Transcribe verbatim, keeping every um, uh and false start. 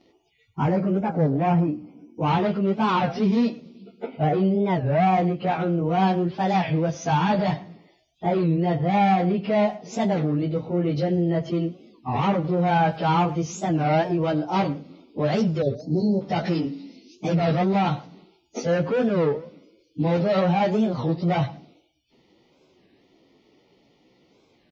عليكم بتقوى الله وعليكم بطاعته، فإن ذلك عنوان الفلاح والسعادة، فإن ذلك سبب لدخول جنة عرضها كعرض السماء والأرض أعدت للمتقين. عباد الله، سيكون موضوع هذه الخطبة